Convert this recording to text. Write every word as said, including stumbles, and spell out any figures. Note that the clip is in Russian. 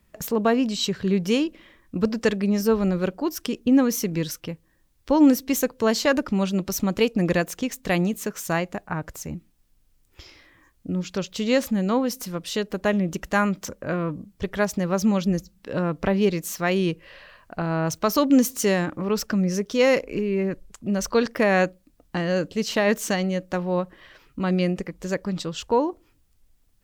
слабовидящих людей будут организованы в Иркутске и Новосибирске. Полный список площадок можно посмотреть на городских страницах сайта акции. Ну что ж, чудесные новости. Вообще тотальный диктант э, – прекрасная возможность э, проверить свои э, способности в русском языке и насколько э, отличаются они от того момента, как ты закончил школу.